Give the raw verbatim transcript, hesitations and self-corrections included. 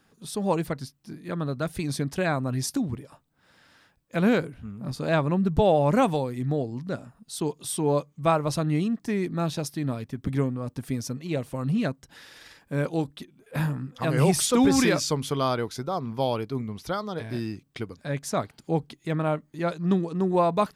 så har det faktiskt, jag menar, där finns ju en tränarhistoria. Eller hur? Mm. Alltså, även om det bara var i Molde så, så värvas han ju in till Manchester United på grund av att det finns en erfarenhet eh, och han har ju också, precis som Solari och Zidane, varit ungdomstränare eh, i klubben. Exakt. Och jag menar, jag, no, Noah Back